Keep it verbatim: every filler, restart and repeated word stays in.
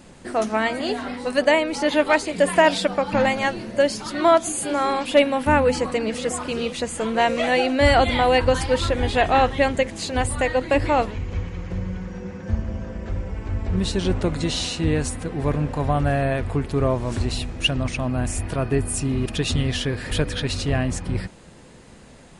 Chowani, bo wydaje mi się, że właśnie te starsze pokolenia dość mocno przejmowały się tymi wszystkimi przesądami. No i my od małego słyszymy, że o, piątek trzynastego pechowy. Myślę, że to gdzieś jest uwarunkowane kulturowo, gdzieś przenoszone z tradycji wcześniejszych, przedchrześcijańskich.